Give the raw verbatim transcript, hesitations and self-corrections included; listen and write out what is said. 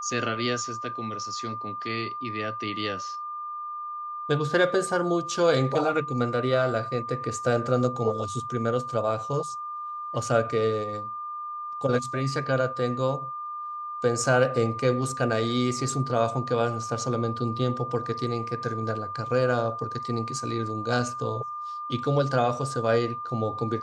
cerrarías esta conversación? ¿Con qué idea te irías? Me gustaría pensar mucho en qué le recomendaría a la gente que está entrando como a sus primeros trabajos. O sea, que con la experiencia que ahora tengo, pensar en qué buscan ahí, si es un trabajo en que van a estar solamente un tiempo porque tienen que terminar la carrera, porque tienen que salir de un gasto, y cómo el trabajo se va a ir como convirtiendo